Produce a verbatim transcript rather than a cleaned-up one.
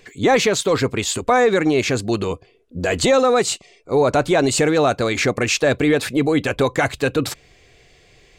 Я сейчас тоже приступаю, вернее, сейчас буду доделывать. Вот, от Яны Сервелатовой еще прочитаю «Приветов не будет», а то как-то тут...